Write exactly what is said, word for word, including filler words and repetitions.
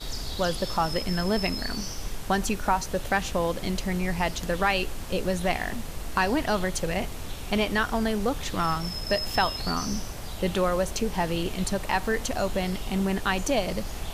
was the closet in the living room. Once you crossed the threshold and turned your head to the right, it was there. I went over to it, and it not only looked wrong, but felt wrong. The door was too heavy and took effort to open, and when I did,